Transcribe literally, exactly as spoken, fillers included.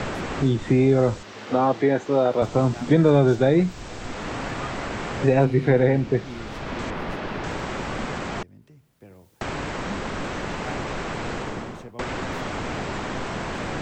Y sí, bro. No, tienes toda la razón. Viéndolo desde ahí, ya es diferente.